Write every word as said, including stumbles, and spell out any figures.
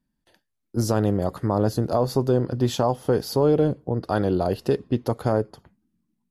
Seine Merkmale sind außerdem die scharfe Säure und eine leichte Bitterkeit.